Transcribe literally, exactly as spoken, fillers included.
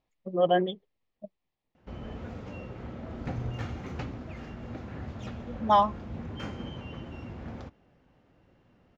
oder nicht? Genau.